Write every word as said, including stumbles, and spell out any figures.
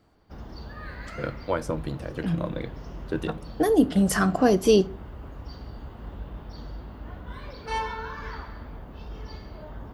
这个外送平台就看到那个，嗯、就点。那你平常会自己